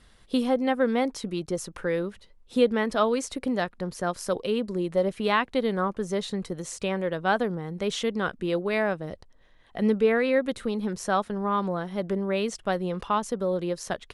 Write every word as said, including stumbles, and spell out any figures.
He had never meant to be disapproved. He had meant always to conduct himself so ably that if he acted in opposition to the standard of other men, they should not be aware of it. And the barrier between himself and Romola had been raised by the impossibility of such